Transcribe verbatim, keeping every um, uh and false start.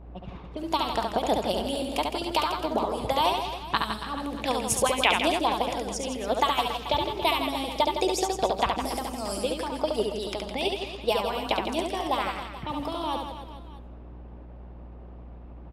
Chúng ta cần phải thực hiện nghiêm các khuyến cáo của Bộ Y tế, à, không thường quan trọng nhất là phải thường xuyên rửa tay, tránh ra nơi tránh tiếp xúc tụ tập nơi đông người nếu không có việc gì cần thiết, và quan trọng nhất là không có